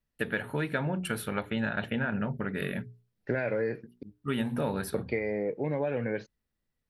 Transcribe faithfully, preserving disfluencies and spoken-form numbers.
te perjudica mucho eso al final, al final, ¿no? Porque Claro, es influye en todo eso. porque uno va a la universidad